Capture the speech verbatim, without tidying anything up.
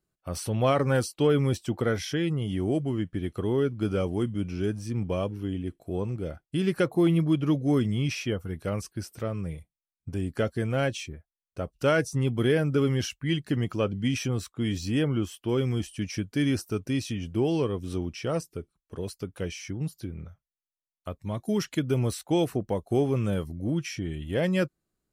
а суммарная стоимость украшений и обуви перекроет годовой бюджет Зимбабве или Конго, или какой-нибудь другой нищей африканской страны. Да и как иначе? Топтать небрендовыми шпильками кладбищенскую землю стоимостью четыреста тысяч долларов за участок просто кощунственно. От макушки до мысков, упакованная в Гуччи, я не